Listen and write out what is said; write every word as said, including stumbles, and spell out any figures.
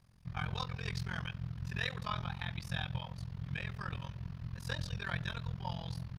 Alright, welcome to the experiment. Today we're talking about happy sad balls. You may have heard of them. Essentially they're identical balls